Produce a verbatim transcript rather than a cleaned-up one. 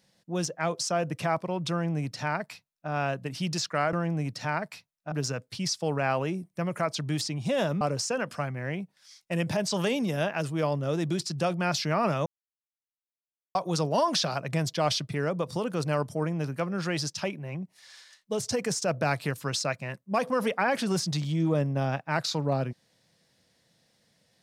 was outside the Capitol during the attack, uh, that he described during the attack uh, as a peaceful rally. Democrats are boosting him out of Senate primary. And in Pennsylvania, as we all know, they boosted Doug Mastriano. It was a long shot against Josh Shapiro, but Politico is now reporting that the governor's race is tightening. Let's take a step back here for a second. Mike Murphy, I actually listened to you and uh, Axelrod